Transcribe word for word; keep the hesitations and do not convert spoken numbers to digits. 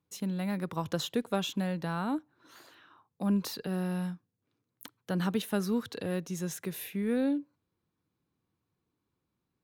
Bisschen länger gebraucht. Das Stück war schnell da und, äh, dann habe ich versucht, äh, dieses Gefühl